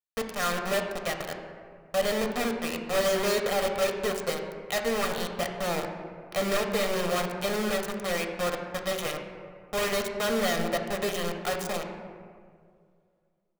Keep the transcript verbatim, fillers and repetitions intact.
the town live together. But in the country, where they live at a great distance, everyone eats at home, and no family wants any necessary sort of provision, for it is from them that provisions are sent.